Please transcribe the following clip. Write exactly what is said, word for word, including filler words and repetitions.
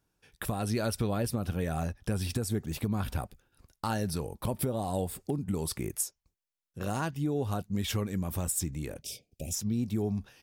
Quasi als Beweismaterial, dass ich das wirklich gemacht habe. Also, Kopfhörer auf und los geht's. Radio hat mich schon immer fasziniert. Das Medium,